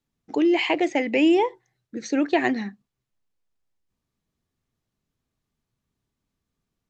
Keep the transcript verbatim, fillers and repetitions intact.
كل حاجة سلبية بيفصلوكي عنها.